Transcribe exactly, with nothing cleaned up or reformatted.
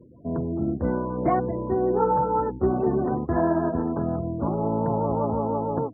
Step into your future.